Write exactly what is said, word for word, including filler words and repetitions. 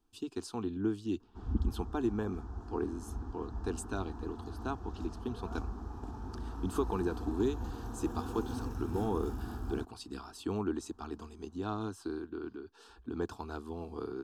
quels sont les leviers qui ne sont pas les mêmes pour, les, pour telle star et telle autre star pour qu'il exprime son talent. Une fois qu'on les a trouvés, c'est parfois tout simplement euh, de la considération, le laisser parler dans les médias, le, le, le mettre en avant euh,